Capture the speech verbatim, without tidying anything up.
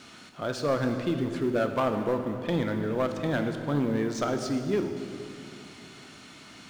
I saw him peeping through that bottom broken pane on your left hand as plainly as I see you.